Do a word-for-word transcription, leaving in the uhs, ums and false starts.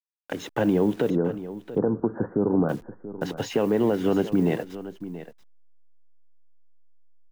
A Hispània Ulterior eren possessió romana, especialment les zones mineres.